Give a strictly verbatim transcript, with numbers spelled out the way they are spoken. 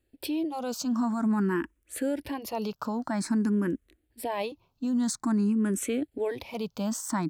नैथि नरसिंहवर्मनआ सोर थानसालिखौ गायसनदोंमोन, जाय इउनेस्क'नि मोनसे वर्ल्ड हेरिटेज साइट?